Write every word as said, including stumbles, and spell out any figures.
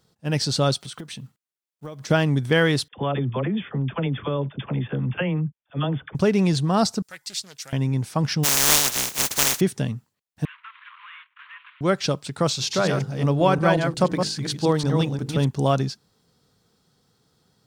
an exercise prescription. Rob trained with various Pilates bodies from twenty twelve to twenty seventeen, amongst completing his master practitioner training in functional neurology in twenty fifteen. And workshops across Australia on a wide range of topics exploring the link between Pilates